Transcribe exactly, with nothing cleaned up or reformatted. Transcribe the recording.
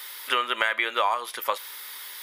வந்து மேபி வந்து August first